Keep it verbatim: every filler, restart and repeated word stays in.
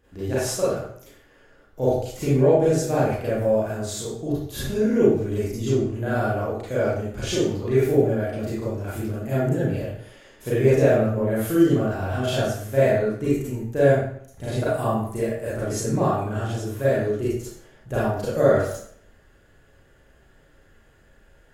det gästade. Och Tim Robbins verkar vara en så otroligt jordnära och ödmjuk person. Och det får mig verkligen tycka om den här filmen ännu mer. För det vet jag även att Morgan Freeman är. Han känns väldigt, inte, kanske inte anti-etablissemang, men han känns väldigt down to earth.